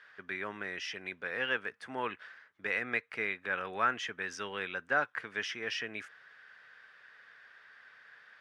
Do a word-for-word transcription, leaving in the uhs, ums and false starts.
ביום שני בערב, אתמול בעמק גלוואן שבאזור לדק, ושיש נפגעים